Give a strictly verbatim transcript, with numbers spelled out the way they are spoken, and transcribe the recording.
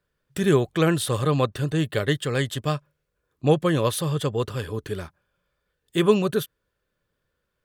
ରାତିରେ ଓକଲାଣ୍ଡ ସହର ମଧ୍ୟ ଦେଇ ଗାଡ଼ି ଚଳାଇ ଯିବା ମୋ ପାଇଁ ଅସହଜ ବୋଧ ହେଉଥିଲା ଏବଂ ମୋତେ